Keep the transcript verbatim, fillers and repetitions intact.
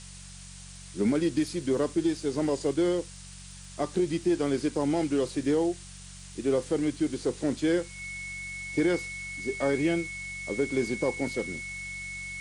Le Mali décide de rappeler ses ambassadeurs accrédités dans les États membres de la C E D E A O et de la fermeture de ses frontières terrestres et aériennes avec les États concernés.